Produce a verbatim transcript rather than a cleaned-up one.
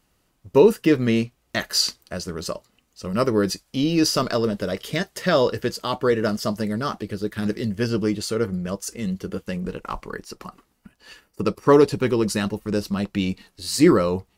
both give me x as the result. So in other words, E is some element that I can't tell if it's operated on something or not, because it kind of invisibly just sort of melts into the thing that it operates upon. So the prototypical example for this might be zero